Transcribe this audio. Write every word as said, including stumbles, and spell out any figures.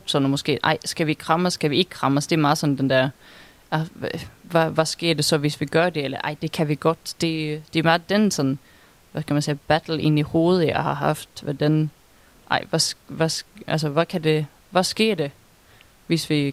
sådan måske, ej, skal vi kramme, skal vi ikke kramme? Det er meget sådan den der, ah, hvad, hvad sker det så, hvis vi gør det? Eller ej, det kan vi godt. Det, det er meget den sådan, hvad kan man sige, battle ind i hovedet, jeg har haft. Hvad den, ej, hvad, hvad, altså, hvad kan det, hvad sker det, hvis vi